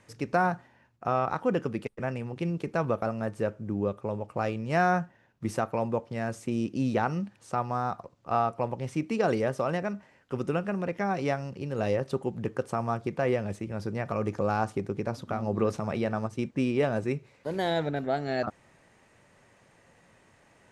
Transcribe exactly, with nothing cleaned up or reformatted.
kita, eh, aku ada kepikiran nih, mungkin kita bakal ngajak dua kelompok lainnya, bisa kelompoknya si Ian sama eh, kelompoknya Siti kali ya. Soalnya kan kebetulan kan mereka yang inilah ya cukup deket sama kita ya nggak sih? Maksudnya kalau di kelas gitu kita suka ngobrol Hmm, sama Ian sama Siti ya nggak sih? benar, benar banget.